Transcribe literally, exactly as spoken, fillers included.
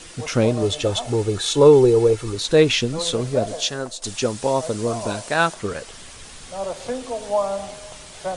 The train was just moving slowly away from the station, so he had a chance to jump off and run back after it. Not a single one